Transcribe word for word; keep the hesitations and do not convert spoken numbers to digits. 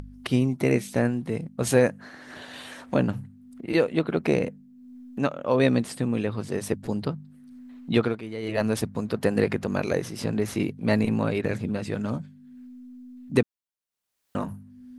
Qué interesante. O sea, bueno, yo, yo creo que, no, obviamente estoy muy lejos de ese punto. Yo creo que ya llegando a ese punto tendré que tomar la decisión de si me animo a ir al gimnasio o no. De, no.